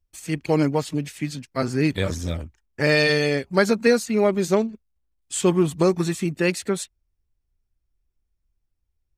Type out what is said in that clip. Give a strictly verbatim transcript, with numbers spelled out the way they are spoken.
fica um negócio muito difícil de fazer. Exato. É, mas eu tenho assim uma visão sobre os bancos e fintechs que eu